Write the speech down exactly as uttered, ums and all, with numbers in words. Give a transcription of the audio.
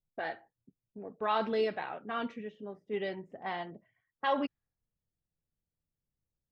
but more broadly about non-traditional students and how we